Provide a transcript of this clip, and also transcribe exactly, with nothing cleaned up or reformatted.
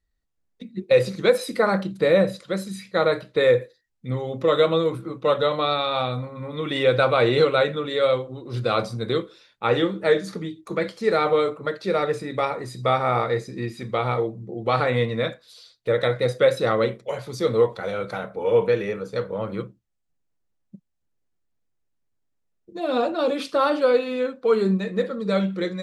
É, se tivesse esse caractere, se tivesse esse caractere no programa, no, no programa não, não lia, dava erro lá e não lia os dados, entendeu? Aí eu, aí eu descobri como é que tirava, como é que tirava esse barra, esse barra, esse, esse barra, o, o barra N, né? Que era caractere especial. Aí, pô, funcionou, cara. O cara, pô, beleza, você é bom, viu? Não, não, era estágio aí, pô, nem, nem para me dar um emprego,